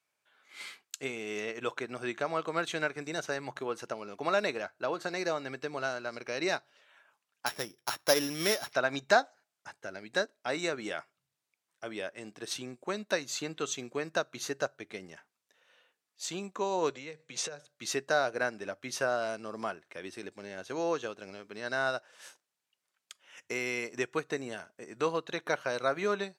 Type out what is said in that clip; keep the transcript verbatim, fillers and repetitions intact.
Eh, los que nos dedicamos al comercio en Argentina sabemos qué bolsa estamos hablando. Como la negra, la bolsa negra donde metemos la, la mercadería. Hasta ahí, hasta, el me, hasta la mitad, hasta la mitad, ahí había, había entre cincuenta y ciento cincuenta pisetas pequeñas. cinco o diez pizzas, pisetas grandes, la pizza normal, que a veces le ponían cebolla, otra que no le ponía nada. Eh, después tenía eh, dos o tres cajas de ravioles,